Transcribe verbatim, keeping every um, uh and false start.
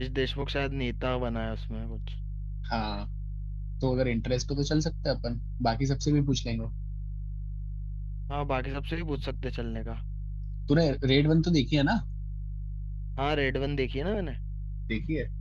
राजेश देशमुख शायद नेता बना है उसमें कुछ। हाँ, तो अगर इंटरेस्ट हो तो चल सकते हैं अपन, बाकी सबसे भी पूछ लेंगे। हाँ बाकी सबसे भी पूछ सकते चलने का। तूने रेड वन तो देखी है ना? हाँ रेड वन देखी है ना मैंने। देखी है।